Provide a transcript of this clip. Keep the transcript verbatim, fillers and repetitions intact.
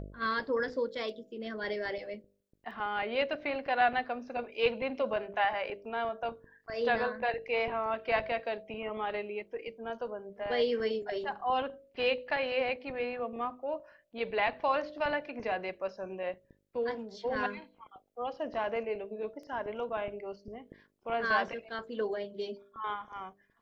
हाँ, थोड़ा सोचा है किसी ने हमारे बारे में। हाँ, ये तो फील कराना कम से कम एक दिन तो बनता है, इतना मतलब वही ना। स्ट्रगल करके, हाँ क्या क्या करती है हमारे लिए, तो इतना तो बनता है। वही वही वही। अच्छा, और केक का ये है कि मेरी मम्मा को ये ब्लैक फॉरेस्ट वाला केक ज्यादा पसंद है, तो वो अच्छा। मैं हाँ, थोड़ा सा ज्यादा ले लूंगी क्योंकि सारे लोग आएंगे उसमें, थोड़ा हाँ, ज्यादा। सब काफी लोग आएंगे। हाँ हाँ।